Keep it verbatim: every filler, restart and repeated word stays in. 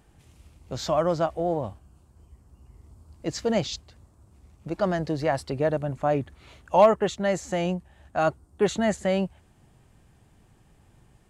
Your sorrows are over. It's finished. Become enthusiastic, get up and fight. Or Krishna is saying, uh, Krishna is saying,